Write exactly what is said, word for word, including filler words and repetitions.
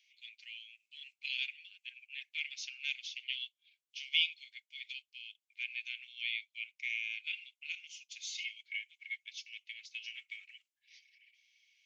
contro un buon Parma, nel Parma se non erro segnò Giovinco che poi dopo venne da noi qualche l'anno, l'anno successivo credo, perché fece un'ottima stagione a Parma.